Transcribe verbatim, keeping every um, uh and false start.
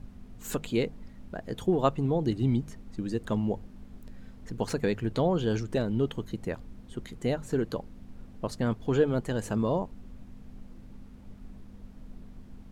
fuck yeah, bah, elle trouve rapidement des limites si vous êtes comme moi. C'est pour ça qu'avec le temps, j'ai ajouté un autre critère. Ce critère, c'est le temps. Lorsqu'un projet m'intéresse à mort,